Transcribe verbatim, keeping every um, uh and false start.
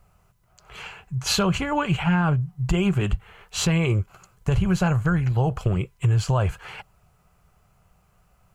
So here we have David saying that he was at a very low point in his life.